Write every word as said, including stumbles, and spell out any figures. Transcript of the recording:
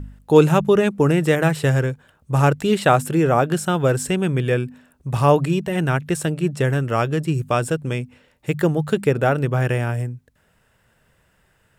कोल्हापुर ऐं पुणे जहिड़ा शहर भारतीय शास्त्रीय राॻ सां वरिसे में मिलियल भावगीत ऐं नाट्य संगीत जहिड़नि राॻ जी हिफ़ाज़त में हिक मुख्य किरदार निभाए रहिया आहिनि।